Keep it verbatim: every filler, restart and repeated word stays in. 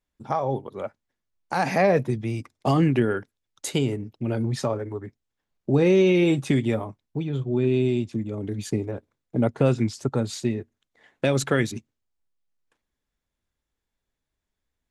How old was I? I had to be under ten when I, we saw that movie. Way too young. We was way too young to be seeing that. And our cousins took us to see it. That was crazy.